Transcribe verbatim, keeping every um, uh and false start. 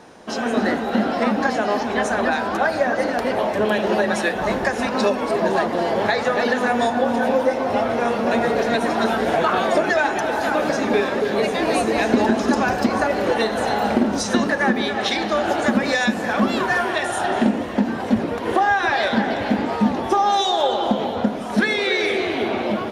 しますので、点火者の皆さんはワイヤーで目の前にございます点火スイッチを押してください。会場の皆さんも大きな声で点火をお願いいたします。それでは静岡新聞 エスエヌエス 近場小さいプレゼンツ静岡ダービーヒートオブザファイヤーカウントダウンです。